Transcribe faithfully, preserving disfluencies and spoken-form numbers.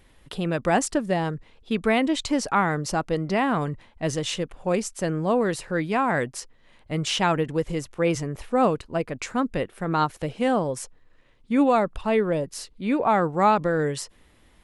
Came abreast of them, he brandished his arms up and down as a ship hoists and lowers her yards, and shouted with his brazen throat like a trumpet from off the hills, "You are pirates! You are robbers!"